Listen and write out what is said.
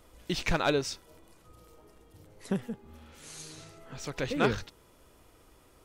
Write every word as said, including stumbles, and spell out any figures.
Ich kann alles. Es ist doch gleich hey. Nacht.